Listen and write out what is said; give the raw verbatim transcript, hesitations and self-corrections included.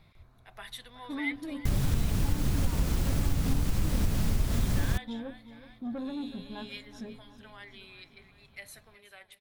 A partir do momento em que e eles encontram ali essa comunidade